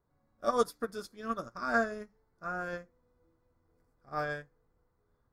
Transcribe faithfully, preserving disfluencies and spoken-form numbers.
Oh, it's Princess Fiona. Hi. Hi. Hi.